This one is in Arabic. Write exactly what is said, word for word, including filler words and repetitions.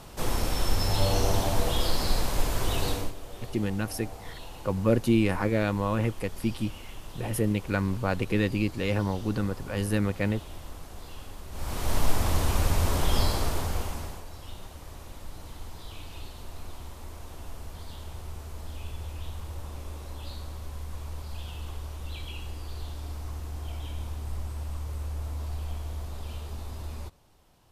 خدتي من نفسك، كبرتي حاجة مواهب كانت فيكي، بحيث انك لما بعد كده تيجي تلاقيها موجودة ما تبقاش زي ما كانت.